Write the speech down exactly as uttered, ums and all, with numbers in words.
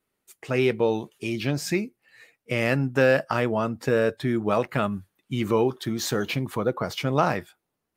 Playable Agency, and uh, I want uh, to welcome Ivo to Searching for the Question Live.